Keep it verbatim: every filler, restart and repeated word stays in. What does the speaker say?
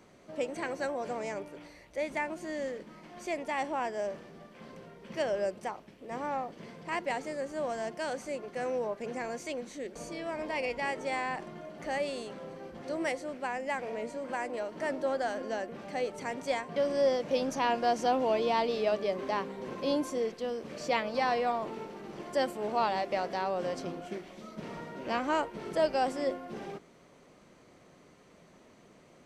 平常生活中的样子。这一张是现代化的个人照，然后它表现的是我的个性跟我平常的兴趣，希望带给大家可以读美术班，让美术班有更多的人可以参加。就是平常的生活压力有点大，因此就想要用这幅画来表达我的情绪。然后这个是